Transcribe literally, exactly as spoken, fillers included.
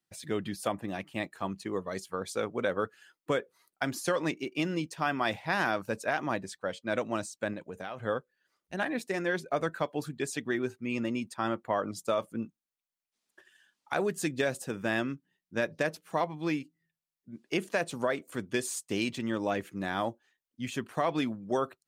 to go do something I can't come to or vice versa, whatever. But I'm certainly in the time I have that's at my discretion. I don't want to spend it without her. And I understand there's other couples who disagree with me and they need time apart and stuff. And I would suggest to them that that's probably, if that's right for this stage in your life now, you should probably work